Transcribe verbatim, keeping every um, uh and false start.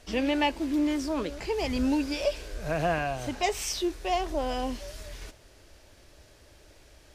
Je mets ma combinaison, mais comme elle est mouillée, ah. c'est pas super... Euh...